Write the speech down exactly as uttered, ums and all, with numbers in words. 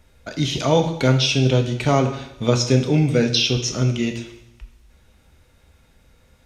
Ich auch ganz schön radikal, was den Umweltschutz angeht.